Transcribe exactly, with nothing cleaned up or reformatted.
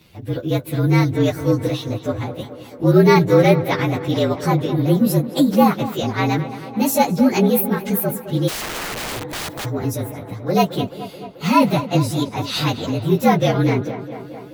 برؤية رونالدو يخوض رحلته هذه، ورونالدو رد على بيلي وقال بأنه لا يوجد أي لاعب في العالم نشأ دون أن يسمع قصص بيلي وإنجازاته، ولكن هذا الجيل الحالي الذي يتابع رونالدو